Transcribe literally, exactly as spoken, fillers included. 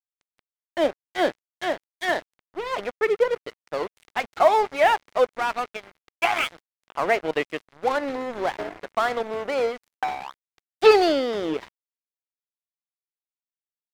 Uh, uh, uh, uh. Yeah, you're pretty good at this, Coach. I told you, Coach Bravo can dance. All right, well, there's just one move left. The final move is skinny.